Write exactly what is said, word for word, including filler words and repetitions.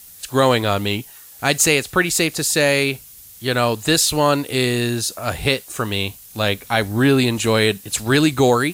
It's growing on me. I'd say it's pretty safe to say, you know, this one is a hit for me. Like, I really enjoy it. It's really gory.